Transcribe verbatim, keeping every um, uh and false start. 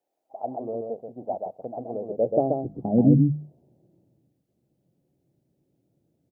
Andere Leute, wie gesagt, das können andere Leute besser betreiben.